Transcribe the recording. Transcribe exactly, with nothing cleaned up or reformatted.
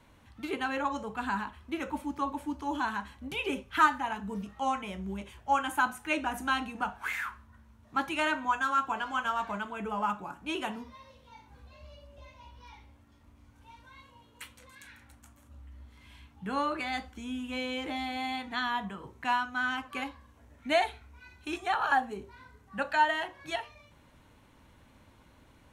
ndire nawe ro guthuka haha ndire kufuto kufuto haha ndire hathara ngudi ona emwe ona subscribers mangiuma matigare mwana wakwa na mwana wakwa na mwendwa wakwa ni iganu ndugetigire na ndukamake ne hinya wathi ndukarekie